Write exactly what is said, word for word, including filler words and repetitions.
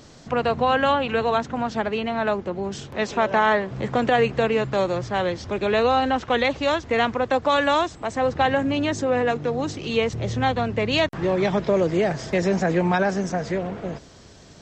Protocolo y luego vas como sardina en el autobús. Es fatal, es contradictorio todo, ¿sabes? Porque luego en los colegios te dan protocolos, vas a buscar a los niños, subes el autobús y es, es una tontería. Yo viajo todos los días, qué sensación, mala sensación, pues.